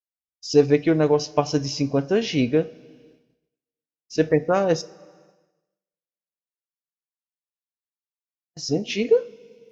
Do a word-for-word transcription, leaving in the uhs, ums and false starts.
Você vê que o negócio passa de cinquenta gigas. Você pensa, ah, é trezentos gigas?